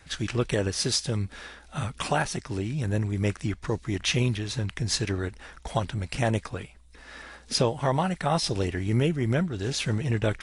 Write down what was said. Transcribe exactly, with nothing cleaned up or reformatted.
So we look at a system uh, classically, and then we make the appropriate changes and consider it quantum mechanically. So harmonic oscillator, you may remember this from introductory